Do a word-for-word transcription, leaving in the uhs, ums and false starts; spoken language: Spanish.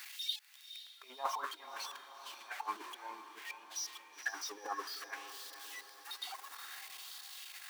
Ella fue quien la convirtió en cancionera mexicana.